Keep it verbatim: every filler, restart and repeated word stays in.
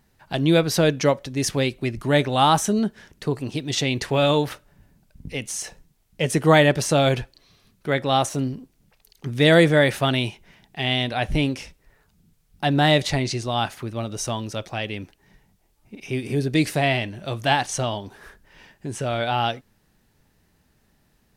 A new episode dropped this week with Greg Larson talking Hit Machine twelve. It's it's a great episode. Greg Larson, very, very funny. And I think I may have changed his life with one of the songs I played him. He he was a big fan of that song. And so uh,